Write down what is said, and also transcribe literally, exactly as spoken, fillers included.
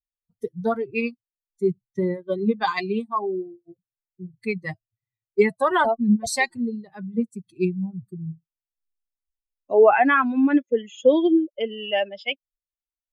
تقدري ايه تتغلبي عليها وكده. يا ترى المشاكل اللي قابلتك ايه ممكن؟ هو انا عموما في الشغل المشاكل